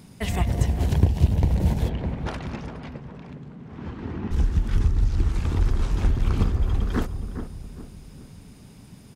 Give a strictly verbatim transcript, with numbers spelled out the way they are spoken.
Perfekt.